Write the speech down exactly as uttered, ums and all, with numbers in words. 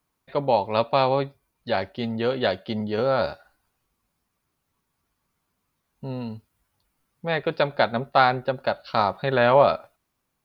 ก็บอกแล้วป่ะว่าอย่ากินเยอะอย่ากินเยอะอะอืมแม่ก็จำกัดน้ำตาลจำกัดคาร์บให้แล้วอ่ะ